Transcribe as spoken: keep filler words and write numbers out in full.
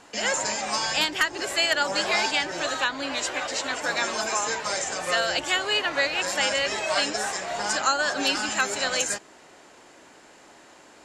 And happy to say that I'll be here again for the Family Nurse Practitioner program in the fall. So I can't wait, I'm very excited. Thanks to all the amazing Cal State L A